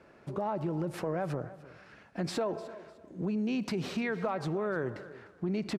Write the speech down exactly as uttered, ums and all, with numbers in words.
God, you'll live forever. And so we need to hear God's word. We need to